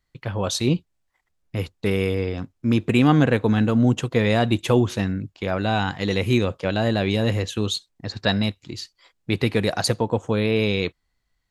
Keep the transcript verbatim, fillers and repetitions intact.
o así. Este, mi prima me recomendó mucho que vea The Chosen, que habla, El Elegido, que habla de la vida de Jesús. Eso está en Netflix. Viste que ahori- hace poco fue